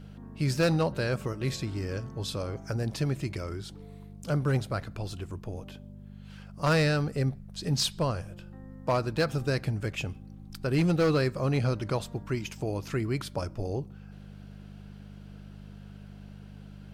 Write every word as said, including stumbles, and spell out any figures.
He's then not there for at least a year or so, and then Timothy goes and brings back a positive report. I am im- inspired by the depth of their conviction that even though they've only heard the gospel preached for three weeks by Paul,